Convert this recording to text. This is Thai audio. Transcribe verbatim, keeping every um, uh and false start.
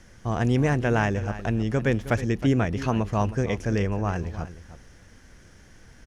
อ๋ออันนี้ไม่อันตรายเลยครับอันนี้ก็เป็น facility ใหม่ที่เข้ามาพร้อมเครื่องเอ็กซเรย์เมื่อวานเลยครับ